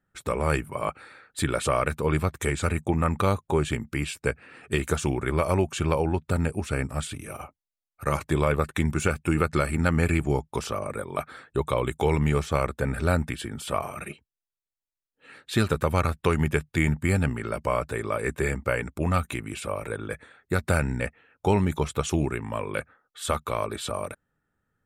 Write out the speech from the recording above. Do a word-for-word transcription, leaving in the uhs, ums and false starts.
laivaa, sillä saaret olivat keisarikunnan kaakkoisin piste, eikä suurilla aluksilla ollut tänne usein asiaa. Rahtilaivatkin pysähtyivät lähinnä Merivuokkosaarella, joka oli Kolmiosaarten läntisin saari. Sieltä tavarat toimitettiin pienemmillä paateilla eteenpäin Punakivisaarelle ja tänne kolmikosta suurimmalle Sakaalisaarelle.